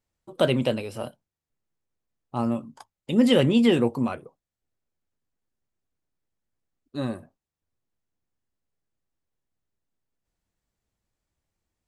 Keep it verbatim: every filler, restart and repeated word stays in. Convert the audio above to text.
どっかで見たんだけどさ、あの、エムジー はにじゅうろくもあるよ。うん。